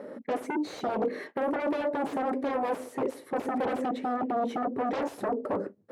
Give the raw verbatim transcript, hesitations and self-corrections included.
faz sentido. Eu também estava pensando que talvez fosse interessante realmente no Pão de Açúcar.